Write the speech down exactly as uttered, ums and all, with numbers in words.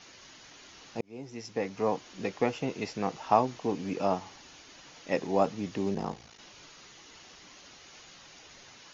Against this backdrop, the question is not how good we are at what we do now.